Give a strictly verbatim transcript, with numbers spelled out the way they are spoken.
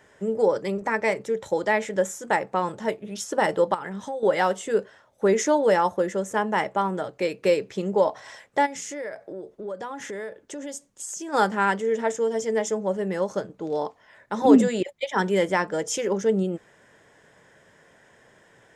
苹果那个大概就是头戴式的四百磅，它四百多磅，然后我要去回收，我要回收三百磅的给给苹果，但是我我当时就是信了他，就是他说他现在生活费没有很多，然后我就嗯以非常低的价格，其实我说你